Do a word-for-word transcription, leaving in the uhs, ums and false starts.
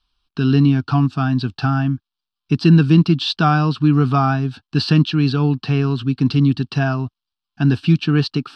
the linear confines of time. It's in the vintage styles we revive, the centuries-old tales we continue to tell, and the futuristic